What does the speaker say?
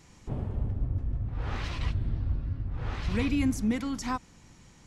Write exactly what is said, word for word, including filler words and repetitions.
Radiant's middle tower.